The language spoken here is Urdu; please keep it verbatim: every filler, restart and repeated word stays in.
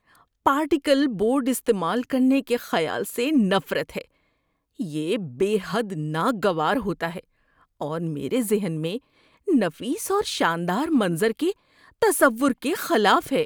پارٹیکل بورڈ استعمال کرنے کے خیال سے نفرت ہے۔ یہ بے حد ناگوار ہوتا ہے اور میرے ذہن میں نفیس اور شاندار منظر کے تصور کے خلاف ہے۔